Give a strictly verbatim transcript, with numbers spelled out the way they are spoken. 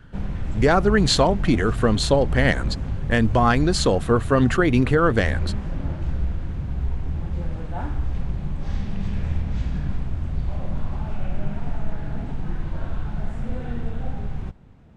gathering saltpeter from salt pans, and buying the sulfur from trading caravans.